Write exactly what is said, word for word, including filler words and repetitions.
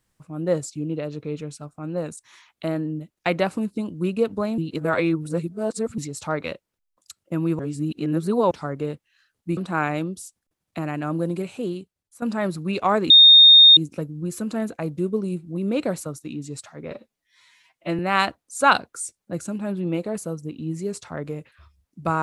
on this, you need to educate yourself on this. And I definitely think we get blamed. There are the easiest target, and we easy in the zero target. Sometimes, and I know I'm going to get hate, sometimes we are the like we sometimes I do believe we make ourselves the easiest target, and that sucks. Like sometimes we make ourselves the easiest target by